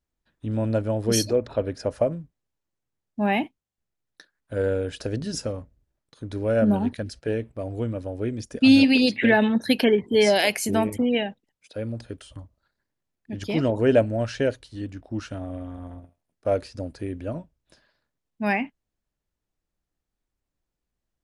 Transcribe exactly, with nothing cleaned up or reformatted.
Il m'en avait envoyé Aussi. d'autres avec sa femme. Ouais. Euh, je t'avais dit ça. Truc de ouais, Non. American Spec. Bah, en gros, il m'avait envoyé, mais c'était Oui, American oui, tu l'as Spec. montré qu'elle était euh, C'était. accidentée. euh. Je t'avais montré tout ça. Et du coup, j'ai Ok. envoyé la moins chère qui est du coup chez un. Pas accidenté, bien. Ouais.